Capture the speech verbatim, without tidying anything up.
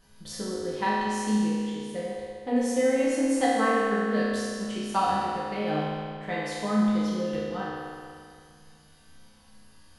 Absolutely happy to see you, she said, and the serious and set line of her lips, which he saw under the veil, transformed his mood at once.